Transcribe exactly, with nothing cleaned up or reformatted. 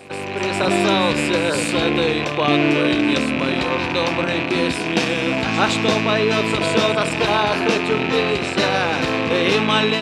Присосался с этой падлой, не споешь доброй песни. А что поется, все тоска, хоть убейся и молись.